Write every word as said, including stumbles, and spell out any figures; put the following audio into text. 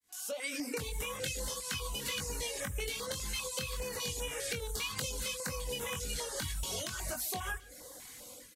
Sing. What the fuck?